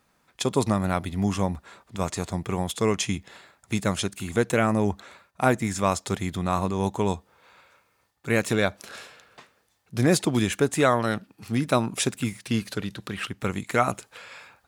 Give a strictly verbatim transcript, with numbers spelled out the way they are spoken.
Čo to znamená byť mužom v dvadsiatom prvom storočí? Vítam všetkých veteránov, aj tých z vás, ktorí idú náhodou okolo. Priatelia, dnes to bude špeciálne. Vítam všetkých tých, ktorí tu prišli prvýkrát.